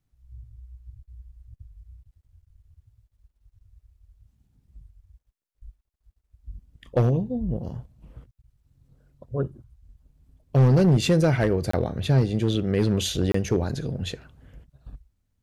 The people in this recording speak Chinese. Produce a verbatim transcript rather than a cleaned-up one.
哦，我哦，那你现在还有在玩吗？现在已经就是没什么时间去玩这个东西了。